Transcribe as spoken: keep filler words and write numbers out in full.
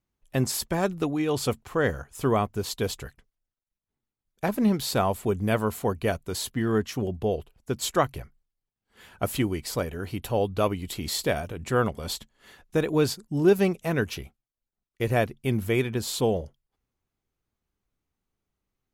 and sped the wheels of prayer throughout this district. Evan himself would never forget the spiritual bolt that struck him. A few weeks later, he told W T Stead, a journalist, that it was living energy. It had invaded his soul.